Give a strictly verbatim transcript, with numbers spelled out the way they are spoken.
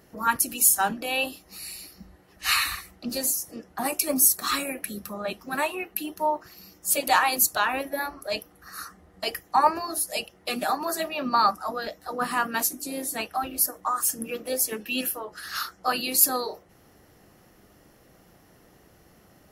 want to be someday. And just, I like to inspire people. Like, when I hear people say that I inspire them, like, like almost, like, in almost every month, I would, I would have messages like, oh, you're so awesome, you're this, you're beautiful, oh, you're so